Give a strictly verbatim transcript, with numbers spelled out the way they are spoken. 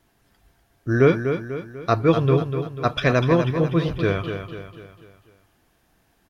Le à Brno après la mort du compositeur.